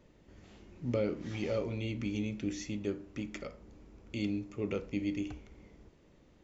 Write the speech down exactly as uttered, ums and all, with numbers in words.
but we are only beginning to see the pickup in productivity